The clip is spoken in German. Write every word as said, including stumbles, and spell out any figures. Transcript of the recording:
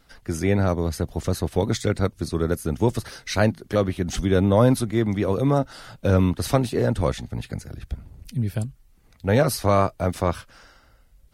gesehen habe, was der Professor vorgestellt hat, wieso der letzte Entwurf ist. Scheint, glaube ich, schon wieder einen neuen zu geben, wie auch immer. Ähm, das fand ich eher enttäuschend, wenn ich ganz ehrlich bin. Inwiefern? Naja, es war einfach